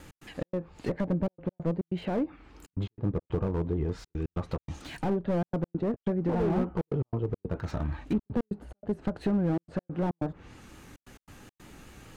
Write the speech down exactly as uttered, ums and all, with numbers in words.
Jaka temperatura wody dzisiaj? Dzisiaj temperatura wody jest na stopniu. A jutro będzie przewidywana? Może będzie taka sama. I to jest satysfakcjonujące dla nas.